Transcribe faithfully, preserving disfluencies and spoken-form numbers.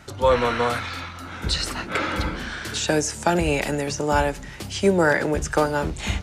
It's blowing my mind. Just that good. The show's funny, and there's a lot of humor in what's going on.